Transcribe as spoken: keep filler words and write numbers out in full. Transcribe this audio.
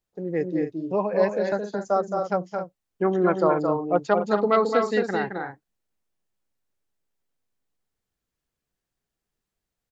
नहीं रहती है, तो ऐसे शख्स के साथ मतलब क्यों मिलना चाहोगे? अच्छा मतलब तुम्हें उससे सीखना है।